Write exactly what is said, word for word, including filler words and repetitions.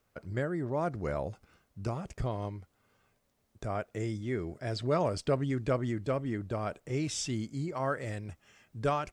mary rodwell dot com dot a u, as well as w w w dot acern dot